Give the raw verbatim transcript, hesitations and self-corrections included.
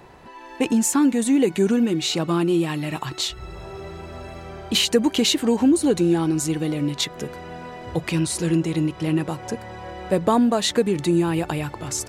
ve insan gözüyle görülmemiş yabani yerlere aç. İşte bu keşif ruhumuzla dünyanın zirvelerine çıktık. Okyanusların derinliklerine baktık ve bambaşka bir dünyaya ayak bastık.